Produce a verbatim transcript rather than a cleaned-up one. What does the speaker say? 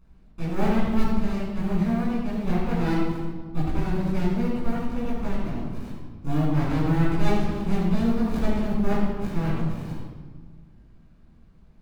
In order to obtain a majority in the upper house, the President has requested appointments, and whatever occasion has been the Supreme Court